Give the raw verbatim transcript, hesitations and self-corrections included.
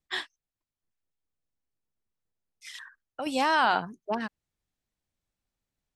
Oh yeah. Yeah.